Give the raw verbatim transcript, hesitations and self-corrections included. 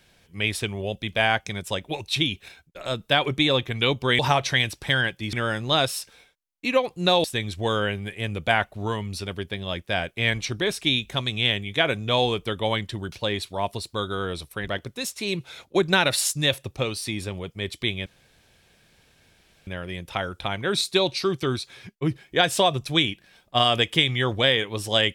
Mason won't be back. And it's like, well, gee, uh, that would be like a no-brainer. How transparent these are, unless you don't know things were in, in the back rooms and everything like that. And Trubisky coming in, you got to know that they're going to replace Roethlisberger as a franchise back. But this team would not have sniffed the postseason with Mitch being in there the entire time. There's still truthers. Yeah, I saw the tweet uh, that came your way. It was like,